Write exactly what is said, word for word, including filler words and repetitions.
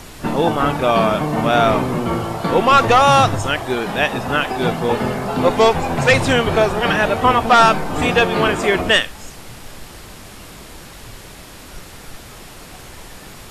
Oh my god. Wow. Oh my god. That's not good. That is not good, folks. But folks, stay tuned because we're going to have the Final five. C W one is here next.